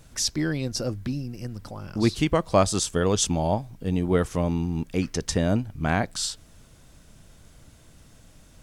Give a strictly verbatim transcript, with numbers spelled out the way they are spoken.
experience of being in the class? We keep our classes fairly small, anywhere from eight to ten max.